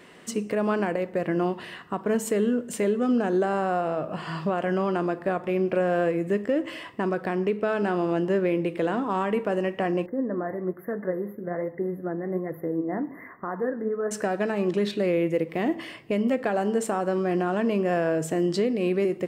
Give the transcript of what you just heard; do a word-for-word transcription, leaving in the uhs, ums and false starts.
சீக்கிரமாக நடைபெறணும், அப்புறம் செல் செல்வம் நல்லா வரணும் நமக்கு அப்படின்ற இதுக்கு நம்ம கண்டிப்பாக நம்ம வந்து வேண்டிக்கலாம். ஆடி பதினெட்டு அன்னைக்கு இந்த மாதிரி மிக்சட் ரைஸ் வெரைட்டிஸ் வந்து நீங்கள் செய்யுங்க. அதர் வியூவர்ஸ்க்காக நான் இங்கிலீஷில் எழுதியிருக்கேன். எந்த கலந்த சாதம் வேணாலும் நீங்கள் செஞ்சு நெய்வேத்தியத்துக்கு